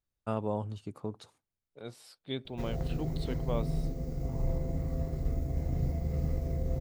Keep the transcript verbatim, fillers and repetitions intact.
Aber auch nicht geguckt. Es geht um ein Flugzeug, was